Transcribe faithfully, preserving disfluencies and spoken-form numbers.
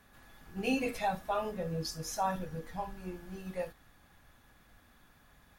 Niederkaufungen is the site of the commune Nieder.